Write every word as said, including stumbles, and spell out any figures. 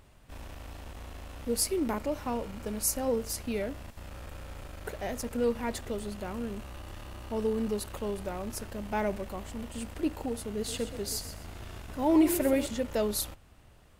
You'll see in battle how the nacelle is here. It's like a little hatch closes down and all the windows close down. It's like a battle precaution, which is pretty cool. So this ship is the only Federation ship that was